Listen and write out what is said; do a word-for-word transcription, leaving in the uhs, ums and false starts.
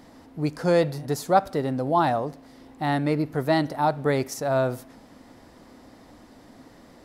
we could disrupt it in the wild and maybe prevent outbreaks of